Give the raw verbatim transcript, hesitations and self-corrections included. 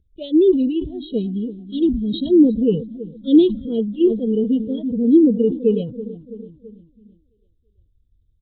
त्यांनी विविध शैली आणि भाषांमध्ये अनेक खाजगी संग्रहिका ध्वनिमुद्रित केल्या.